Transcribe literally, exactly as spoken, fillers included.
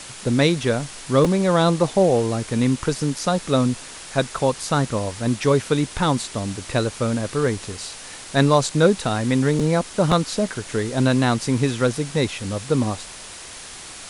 The Major, roaming around the hall like an imprisoned cyclone, had caught sight of and joyfully pounced on the telephone apparatus, and lost no time in ringing up the Hunt secretary and announcing his resignation of the mast.